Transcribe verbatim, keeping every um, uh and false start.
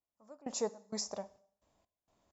Выключи это быстро!